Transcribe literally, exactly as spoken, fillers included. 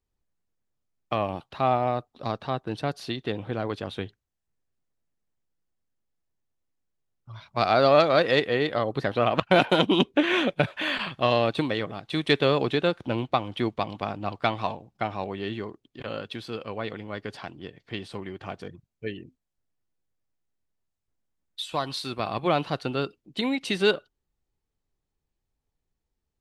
呃，他啊、他等下迟一点会来我家睡。啊啊啊哎哎哎啊！我不想说他吧，呃，就没有了，就觉得我觉得能帮就帮吧，然后刚好刚好我也有呃，就是额外有另外一个产业可以收留他这里，所以算是吧，啊不然他真的，因为其实